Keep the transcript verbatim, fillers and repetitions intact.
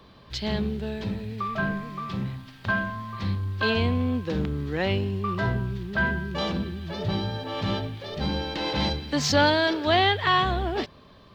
September in the rain, the sun went out.